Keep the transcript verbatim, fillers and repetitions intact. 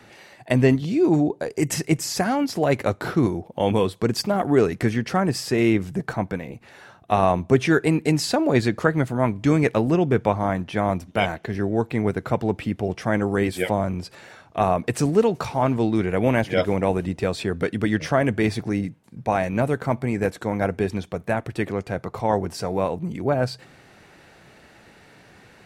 And then you, it's it sounds like a coup almost, but it's not really, because you're trying to save the company. Um, but you're, in, in some ways, correct me if I'm wrong, doing it a little bit behind John's back, because you're working with a couple of people trying to raise yep. funds. Um, it's a little convoluted. I won't ask you yep. to go into all the details here, but but you're trying to basically buy another company that's going out of business, but that particular type of car would sell well in the U S